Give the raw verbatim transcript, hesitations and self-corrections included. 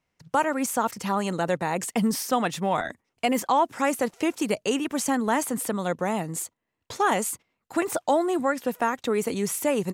buttery soft Italian leather bags, and so much more. And is all priced at fifty to eighty percent less than similar brands. Plus, Quince only works with factories that use safe and